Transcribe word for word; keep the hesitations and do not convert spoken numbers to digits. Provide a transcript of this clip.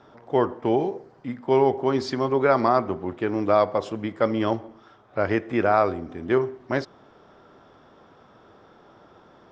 cortou e colocou em cima do gramado, porque não dava para subir caminhão para retirá-la, entendeu? Mas